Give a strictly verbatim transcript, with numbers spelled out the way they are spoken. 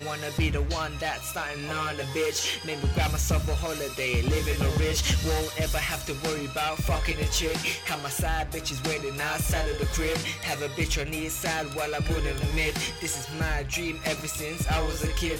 Wanna be the one that's starting on a bitch. Maybe grab myself a holiday, living no rich. Won't ever have to worry about fucking a chick. Have my side bitches waiting outside of the crib. Have a bitch on the side while I'm pulling the mid. This is my dream ever since I was a kid.